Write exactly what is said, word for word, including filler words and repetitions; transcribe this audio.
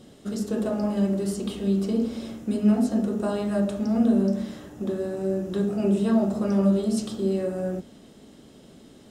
On respecte totalement les règles de sécurité, mais non, ça ne peut pas arriver à tout le monde de, de conduire en prenant le risque. Et, euh,